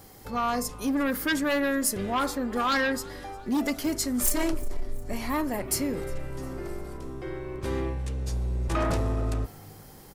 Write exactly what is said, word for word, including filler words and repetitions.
supplies, even refrigerators and washer and dryers. Need the kitchen sink? They have that too.